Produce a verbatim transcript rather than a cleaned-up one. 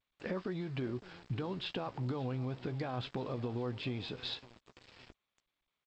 Whatever you do, don't stop going with the gospel of the Lord Jesus.